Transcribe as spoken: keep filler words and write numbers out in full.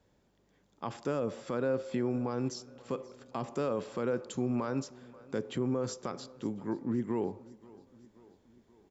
After a further few months, after a further two months, the tumour starts to regrow.